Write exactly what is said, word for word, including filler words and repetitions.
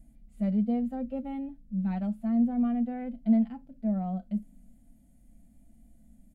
Sedatives are given, vital signs are monitored, and an epidural is